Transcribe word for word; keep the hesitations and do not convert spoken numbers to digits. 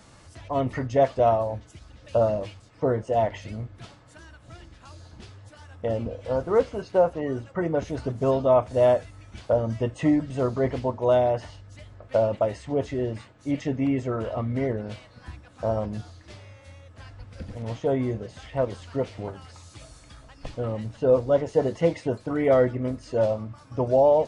on projectile uh, for its action. And uh, the rest of the stuff is pretty much just a build off that. Um, the tubes are breakable glass uh, by switches. Each of these are a mirror. Um, and we'll show you this, how the script works. Um, so, like I said, it takes the three arguments. Um, the wall